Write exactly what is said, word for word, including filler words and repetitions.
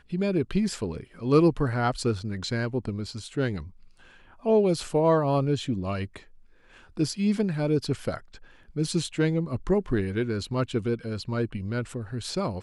He meant it peacefully, a little perhaps as an example to Missus Stringham. "Oh, as far on as you like." This even had its effect. Missus Stringham appropriated as much of it as might be meant for herself,